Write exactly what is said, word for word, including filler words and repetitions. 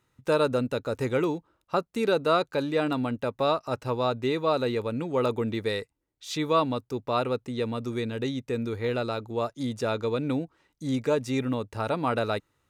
ಇತರ ದಂತಕಥೆಗಳು ಹತ್ತಿರದ ಕಲ್ಯಾಣಮಂಟಪ ಅಥವಾ ದೇವಾಲಯವನ್ನು ಒಳಗೊಂಡಿವೆ, ಶಿವ ಮತ್ತು ಪಾರ್ವತಿಯ ಮದುವೆ ನಡೆಯಿತೆಂದು ಹೇಳಲಾಗುವ ಈ ಜಾಗವನ್ನು ಈಗ ಜೀರ್ಣೋದ್ಧಾರ ಮಾಡಲಾಗಿದೆ.